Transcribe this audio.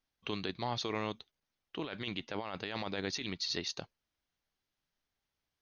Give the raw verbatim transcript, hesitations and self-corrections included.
tundeid maha surunud, tuleb mingite vanade jamadega silmitsi seista.